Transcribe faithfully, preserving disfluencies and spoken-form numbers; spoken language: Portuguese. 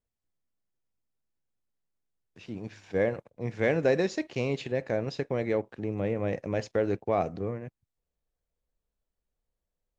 Ixi, inverno. Inverno daí deve ser quente, né, cara? Eu não sei como é que é o clima aí, mas é mais perto do Equador, né?